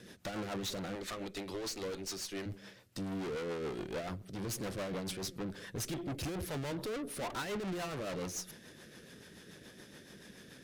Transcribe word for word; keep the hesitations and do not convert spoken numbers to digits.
dann habe ich dann angefangen mit den großen Leuten zu streamen, die, äh, ja, die wissen ja vorher gar nicht, was ich bin. Es gibt einen Clip von Monte, vor einem Jahr war das.